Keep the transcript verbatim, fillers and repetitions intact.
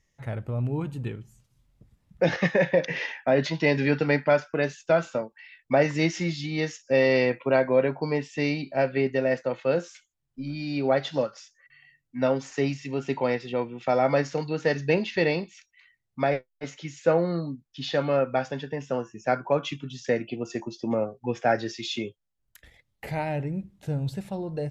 Cara, pelo amor de Deus. Aí eu te entendo, viu? Eu também passo por essa situação. Mas esses dias, é, por agora, eu comecei a ver The Last of Us e White Lotus. Não sei se você conhece, já ouviu falar, mas são duas séries bem diferentes, mas que são que chama bastante atenção, assim, sabe? Qual tipo de série que você costuma gostar de assistir? Cara, então, você falou